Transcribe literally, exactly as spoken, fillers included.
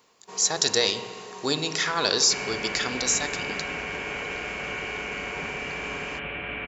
Saturday, winning colors will become the second.